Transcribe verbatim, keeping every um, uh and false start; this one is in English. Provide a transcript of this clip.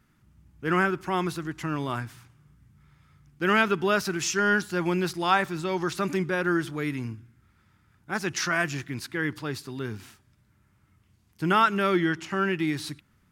They don't have the promise of eternal life. They don't have the blessed assurance that when this life is over, something better is waiting. That's a tragic and scary place to live. To not know your eternity is secure.